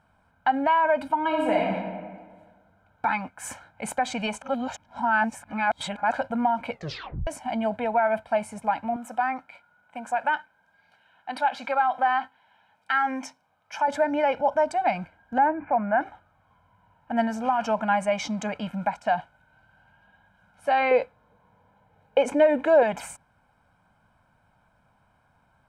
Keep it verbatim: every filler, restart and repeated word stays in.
And they're advising banks, especially the at the market, and you'll be aware of places like Monzo Bank, things like that, and to actually go out there and try to emulate what they're doing, learn from them, and then as a large organisation do it even better. So it's no good